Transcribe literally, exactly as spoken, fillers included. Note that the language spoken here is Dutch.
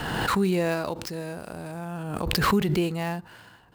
groeien op de, uh, op de goede dingen.